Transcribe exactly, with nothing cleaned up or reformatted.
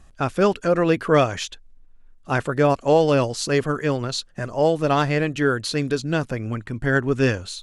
I felt utterly crushed. I forgot all else save her illness, and all that I had endured seemed as nothing when compared with this.